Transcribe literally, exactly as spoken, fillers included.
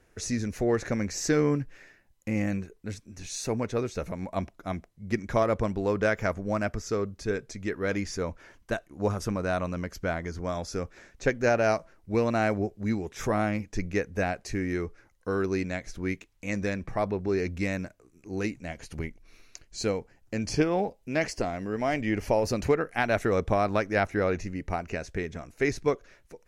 Season four is coming soon, and there's there's so much other stuff. I'm I'm I'm getting caught up on Below Deck. Have one episode to to get ready, so that we'll have some of that on the mixed bag as well. So check that out. Will and I will we will try to get that to you early next week, and then probably again late next week. So until next time, remind you to follow us on Twitter at After Reality Pod, like the After Reality T V podcast page on Facebook.